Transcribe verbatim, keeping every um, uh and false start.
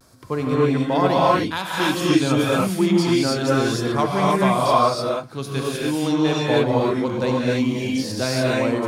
putting it on your body. Athletes within a few weeks, you notice they're recovering faster because they're fueling their body with what they need, staying away